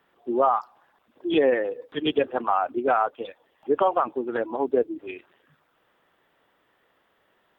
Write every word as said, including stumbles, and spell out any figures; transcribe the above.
သူကသူ့ရဲ့ဆွေးနွေးချက်ထက်မှာအဓိကအားဖြင့်ရွေးကောက်ခံကိုယ်စားလှယ်မဟုတ်တဲ့သူတွေ